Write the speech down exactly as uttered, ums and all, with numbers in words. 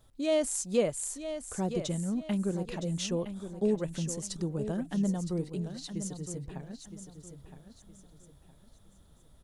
Yes, yes, yes, cried yes, the General, yes, angrily cutting short all references to the weather and the number of English visitors in Paris.